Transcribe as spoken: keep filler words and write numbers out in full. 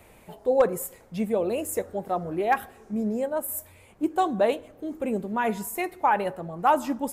autores de violência contra a mulher, meninas, e também cumprindo mais de cento e quarenta mandados de busca